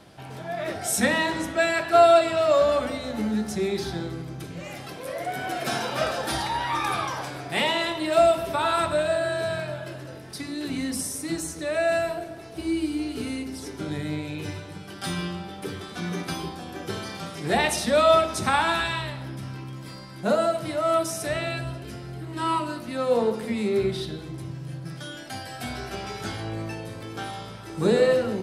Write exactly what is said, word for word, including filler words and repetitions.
Sends back all your invitations, and your father to your sister he explained, that's your time of yourself and all of your creation. Well,